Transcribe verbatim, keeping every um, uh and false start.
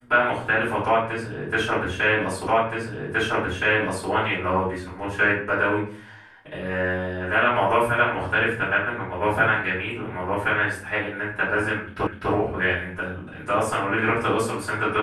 مختلفة، وتقعد تس- تشرب الشاي الأسو- تقعد تس- تشرب الشاي الأسواني اللي هو بيسموه شاي بدوي. آه لا لا، الموضوع فعلا مختلف تماما، الموضوع فعلا جميل، الموضوع فعلا يستحق ان انت لازم ت- تروحه. يعني انت انت اصلا اوريدي رحت الاقصر، بس انت